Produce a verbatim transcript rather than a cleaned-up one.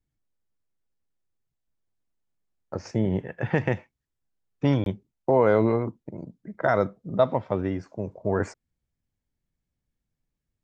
Assim, sim, pô, eu, cara, dá pra fazer isso com, com